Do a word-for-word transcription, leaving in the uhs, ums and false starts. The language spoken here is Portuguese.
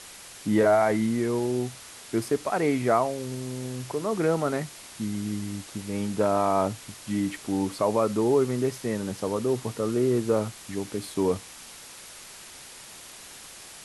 E aí eu, eu separei já um cronograma, né? Que, que vem da, de, tipo, Salvador e vem descendo, né? Salvador, Fortaleza, João Pessoa.